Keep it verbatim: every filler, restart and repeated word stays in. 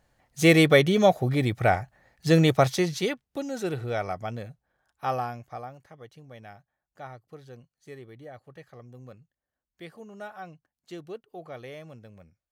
जेरैबायदि मावख'गिरिफ्रा जोंनि फारसे जेबो नोजोर होआलाबानो आलां-फालां थाबायथिंबायना गाहागफोरजों जेरैबायदि आखुथाय खालामदोंमोन, बेखौ नुना आं जोबोद अगाले मोनदोंमोन!